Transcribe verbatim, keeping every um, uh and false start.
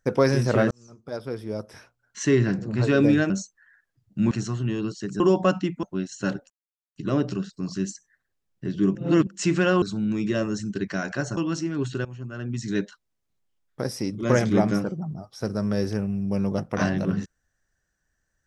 Te puedes en encerrar en ciudades, un pedazo de ciudad, sí, exacto, en un que en ciudades jardín de muy ahí. grandes, muy que Estados Unidos, los States, Europa, tipo, puede estar kilómetros, entonces es duro. Pero si fuera duro, son muy grandes entre cada casa. Algo así me gustaría mucho andar en bicicleta. Pues sí, La por ejemplo, bicicleta, Ámsterdam. Ámsterdam debe ser un buen lugar para andar algo en así.